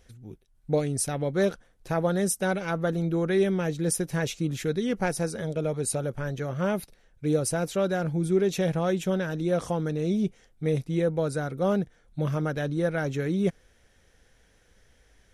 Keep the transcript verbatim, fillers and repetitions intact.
بود. با این سوابق توانست در اولین دوره مجلس تشکیل شده پس از انقلاب سال پنجاه و هفت ریاست را در حضور چهرهایی چون علی خامنه‌ای، مهدی بازرگان، محمد علی رجایی